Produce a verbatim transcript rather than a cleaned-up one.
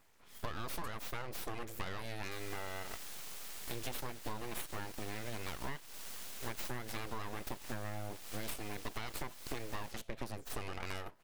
But also I found so much value in, uh, in just like building a strong community and network. Like for example, I went to Peru recently, but that's in both just because of someone I know.